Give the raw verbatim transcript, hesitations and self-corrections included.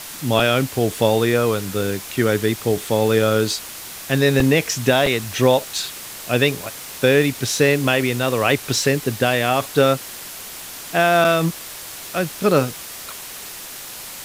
my own portfolio and the Q A V portfolios. And then the next day it dropped, I think like thirty percent, maybe another eight percent the day after. Um, I've got a